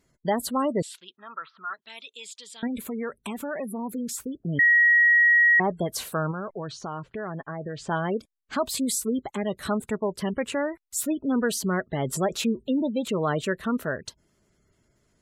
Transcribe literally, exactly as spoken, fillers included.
That's why the Sleep Number Smart Bed is designed for your ever-evolving sleep needs. A bed that's firmer or softer on either side helps you sleep at a comfortable temperature. Sleep Number Smart Beds let you individualize your comfort.